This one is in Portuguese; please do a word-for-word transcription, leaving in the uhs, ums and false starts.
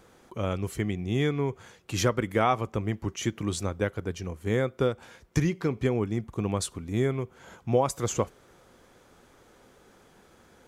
uh, no feminino, que já brigava também por títulos na década de noventa, tricampeão olímpico no masculino, mostra sua